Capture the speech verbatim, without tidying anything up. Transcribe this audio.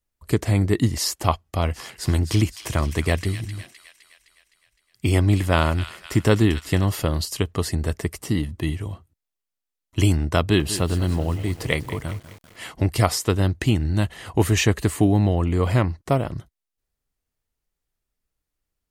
Det hängde istappar som en glittrande gardin. Emil Wern tittade ut genom fönstret på sin detektivbyrå. Linda busade med Molly i trädgården. Hon kastade en pinne och försökte få Molly att hämta den.